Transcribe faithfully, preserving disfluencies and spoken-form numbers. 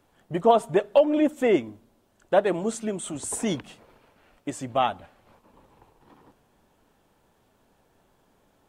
Because the only thing that a Muslim should seek is ibadah.